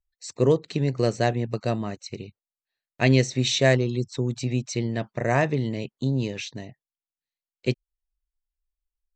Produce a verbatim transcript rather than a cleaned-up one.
с кроткими глазами Богоматери. Они освещали лицо удивительно правильное и нежное.